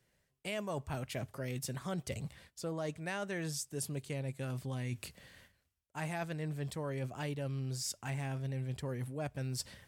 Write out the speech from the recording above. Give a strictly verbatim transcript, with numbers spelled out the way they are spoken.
ammo pouch upgrades and hunting. So like now there's this mechanic of like, I have an inventory of items, I have an inventory of weapons,